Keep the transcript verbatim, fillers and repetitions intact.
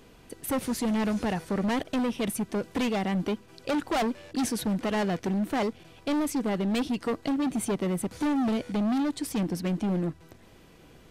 se fusionaron para formar el ejército trigarante, el cual hizo su entrada triunfal en la Ciudad de México el veintisiete de septiembre de mil ochocientos veintiuno.